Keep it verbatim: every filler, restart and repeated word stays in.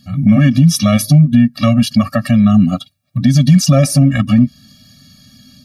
neue Dienstleistung, die, glaube ich, noch gar keinen Namen hat. Und diese Dienstleistung erbringt